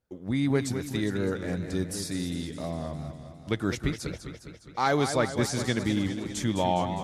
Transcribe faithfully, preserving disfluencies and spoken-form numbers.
We went to the theater and did see um, Licorice Pizza. I was like, this is going to be too long.